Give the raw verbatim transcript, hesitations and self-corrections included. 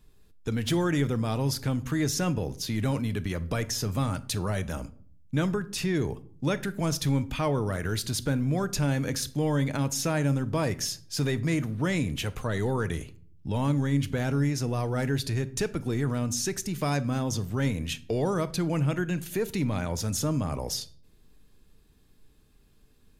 The majority of their models come pre-assembled, so you don't need to be a bike savant to ride them. Number two, Lectric wants to empower riders to spend more time exploring outside on their bikes, so they've made range a priority. Long-range batteries allow riders to hit typically around sixty-five miles of range, or up to one hundred fifty miles on some models.